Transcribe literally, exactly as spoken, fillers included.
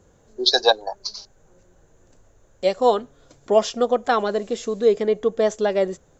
কিসের জন্য? এখন প্রশ্নকর্তা আমাদেরকে শুধু এখানে একটু প্যাচ লাগাই দিচ্ছে